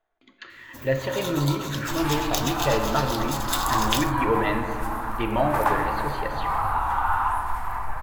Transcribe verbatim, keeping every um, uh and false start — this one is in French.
La cérémonie fut fondée par Michael Margolis et Woody Homans, des membres de l'association.